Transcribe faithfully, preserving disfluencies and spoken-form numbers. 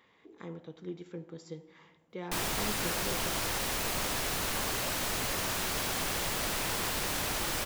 I'm a totally different person. There are times